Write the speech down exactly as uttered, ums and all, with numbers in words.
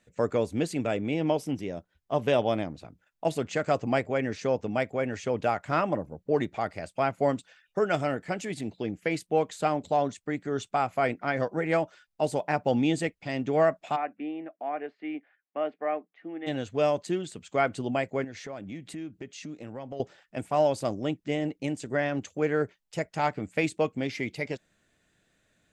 Furco's Missing by Mia Molson-Dia, available on Amazon. Also, check out The Mike Wagner Show at the mike wagner show dot com on over forty podcast platforms, heard in one hundred countries, including Facebook, SoundCloud, Spreaker, Spotify, and iHeartRadio. Also, Apple Music, Pandora, Podbean, Odyssey, Buzzsprout. Tune in as well, too. Subscribe to The Mike Wagner Show on YouTube, BitChute, and Rumble, and follow us on LinkedIn, Instagram, Twitter, TikTok, and Facebook. Make sure you take us